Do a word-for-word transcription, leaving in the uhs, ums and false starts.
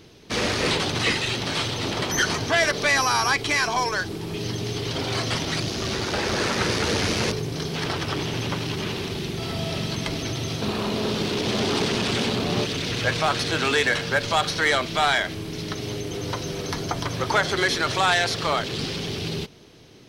Prepare to bail out. I can't hold her. Red Fox two to leader. Red Fox three on fire. Request permission to fly escort.